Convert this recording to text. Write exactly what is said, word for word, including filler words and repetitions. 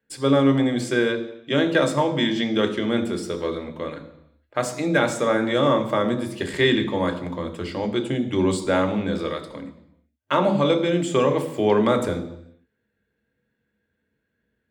اسپلن رو می‌نویسه یا اینکه از همون بیرجینگ داکیومنت استفاده میکنه. پس این دسته‌بندی ها هم فهمیدید که خیلی کمک میکنه تا شما بتونید درست درمون نظارت کنید. اما حالا بریم سراغ فرمت